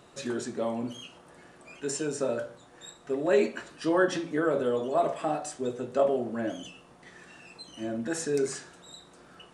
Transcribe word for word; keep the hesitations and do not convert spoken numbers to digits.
Years ago. And this is uh, the late Georgian era. There are a lot of pots with a double rim. And this is